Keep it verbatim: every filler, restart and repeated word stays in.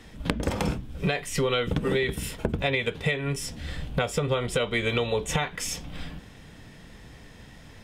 Next, you want to remove any of the pins. Now sometimes there'll be the normal tacks.